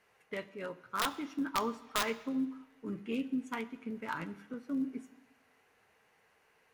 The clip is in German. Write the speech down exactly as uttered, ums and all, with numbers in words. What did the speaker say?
Der geografischen Ausbreitung und gegenseitigen Beeinflussung ist